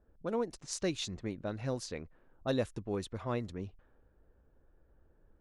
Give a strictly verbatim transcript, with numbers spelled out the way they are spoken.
When I went to the station to meet Van Helsing, I left the boys behind me.